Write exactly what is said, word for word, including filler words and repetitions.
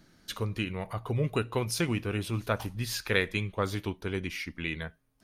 Discontinuo ha comunque conseguito risultati discreti in quasi tutte le discipline.